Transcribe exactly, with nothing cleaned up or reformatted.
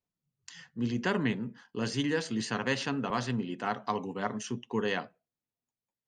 Militarment, les illes li serveixen de base militar al govern sud-coreà.